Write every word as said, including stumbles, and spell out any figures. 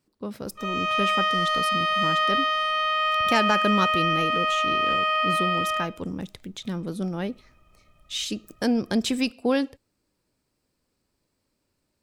A fost un prilej foarte mișto să ne cunoaștem. Chiar dacă numai prin mail-uri și uh, Zoom-uri, Skype-uri, nu mai știu prin cine am văzut noi. Și în, în Civic Cult